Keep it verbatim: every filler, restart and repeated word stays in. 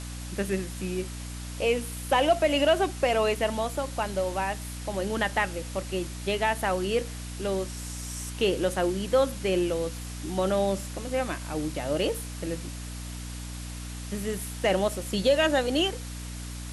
Entonces sí, es algo peligroso, pero es hermoso cuando vas como en una tarde, porque llegas a oír los, ¿qué? Los aullidos de los monos, ¿cómo se llama? Aulladores. Se les- Entonces es hermoso. Si llegas a venir,